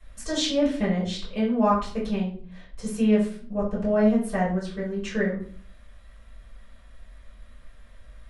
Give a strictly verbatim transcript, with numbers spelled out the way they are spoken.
Just as she had finished, in walked the king, to see if what the boy had said was really true.